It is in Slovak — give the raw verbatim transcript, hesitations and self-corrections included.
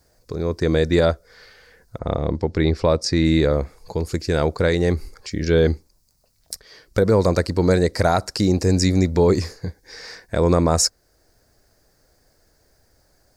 plnilo tie médiá a popri inflácii a konflikte na Ukrajine. Čiže prebehol tam taký pomerne krátky, intenzívny boj Elona Musk